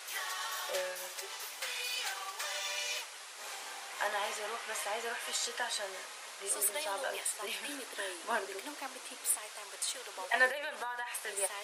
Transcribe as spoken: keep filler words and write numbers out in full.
انا عايزه اروح بس عايزه اروح في الشتاء عشان بيقولوا صعب قوي. انا دايما بقعد احسب يعني